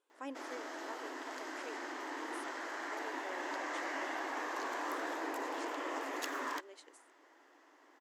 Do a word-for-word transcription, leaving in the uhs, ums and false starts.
Find fruit having cut a tree. Delicious.